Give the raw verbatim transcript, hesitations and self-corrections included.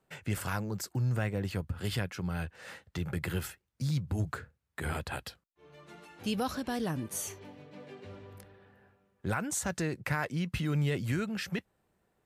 Wir fragen uns unweigerlich, ob Richard schon mal den Begriff E-Book gehört hat. Die Woche bei Lanz. Lanz hatte K I-Pionier Jürgen Schmidt